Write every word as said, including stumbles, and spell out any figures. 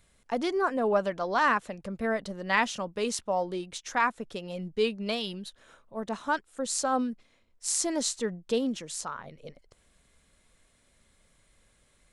I did not know whether to laugh and compare it to the National Baseball League's trafficking in big names or to hunt for some sinister danger sign in it.